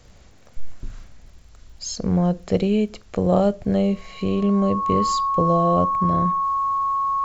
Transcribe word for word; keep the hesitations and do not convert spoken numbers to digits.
смотреть платные фильмы бесплатно